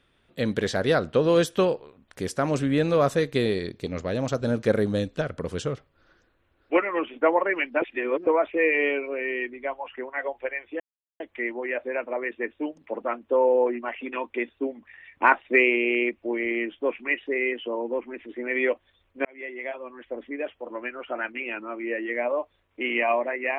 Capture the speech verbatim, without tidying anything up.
empresarial. Todo esto que estamos viviendo hace que, que nos vayamos a tener que reinventar, profesor. Bueno, nos necesitamos reinventar. Esto va a ser, eh, digamos, que una conferencia que voy a hacer a través de Zoom. Por tanto, imagino que Zoom hace pues dos meses o dos meses y medio no había llegado a nuestras vidas, por lo menos a la mía no había llegado, y ahora ya